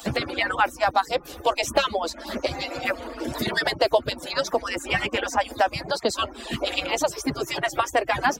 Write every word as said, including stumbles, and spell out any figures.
de Emiliano García Paje, porque estamos eh, firmemente convencidos, como decía, de que los ayuntamientos, que son eh, esas instituciones más cercanas,